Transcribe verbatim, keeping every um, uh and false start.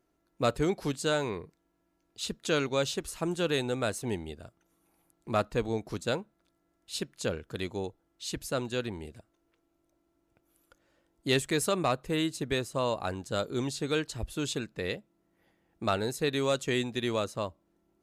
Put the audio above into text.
마태복음 구 장 십 절과 십삼 절에 있는 말씀입니다. 마태복음 구 장 십 절 그리고 십삼 절입니다. 예수께서 마태의 집에서 앉아 음식을 잡수실 때 많은 세리와 죄인들이 와서